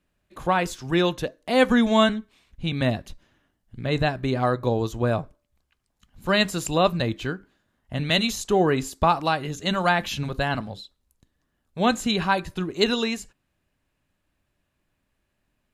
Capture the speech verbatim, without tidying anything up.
Christ real to everyone he met. May that be our goal as well. Francis loved nature, and many stories spotlight his interaction with animals. Once he hiked through Italy's